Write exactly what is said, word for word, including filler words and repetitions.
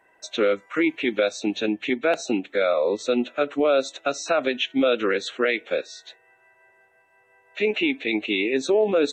of prepubescent and pubescent girls and, at worst, a savage, murderous rapist. Pinky Pinky is almost